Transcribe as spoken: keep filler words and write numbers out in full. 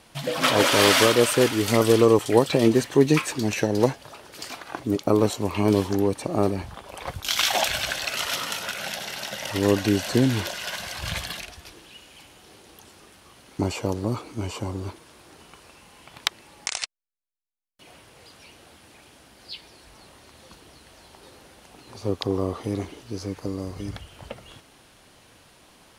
Like our brother said, we have a lot of water in this project, mashallah. May Allah subhanahu wa ta'ala reward this journey. Mashallah, mashallah. Jazakallahu khairan, jazakallahu khairan.